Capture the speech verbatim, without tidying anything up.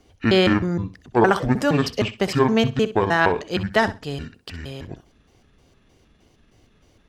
Eh, para la juventud, especialmente para evitar que, que